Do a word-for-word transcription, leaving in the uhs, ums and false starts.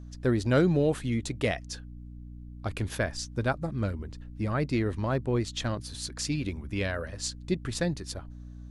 There is no more for you to get." I confess that at that moment the idea of my boy's chance of succeeding with the heiress did present itself.